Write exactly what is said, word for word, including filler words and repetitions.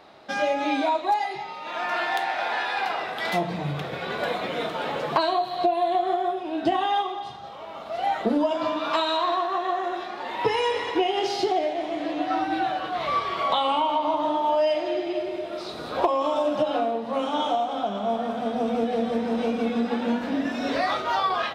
Y'all ready? Okay. I found out what I've been missing, always on the run.